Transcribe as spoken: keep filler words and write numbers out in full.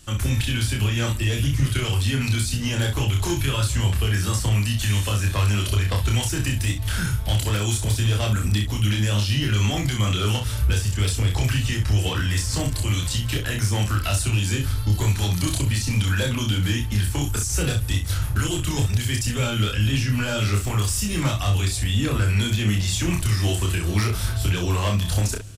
Un pompier de Sébrien et agriculteurs viennent de signer un accord de coopération après les incendies qui n'ont pas épargné notre département cet été. Entre la hausse considérable des coûts de l'énergie et le manque de main-d'œuvre, la situation est compliquée pour les centres nautiques. Exemple à Cerisay, ou comme pour d'autres piscines de l'Aglo de Baie, il faut s'adapter. Le retour du festival Les Jumelages font leur cinéma à Bressuire. La neuvième édition, toujours au fauteuil rouge, se déroulera du trente-sept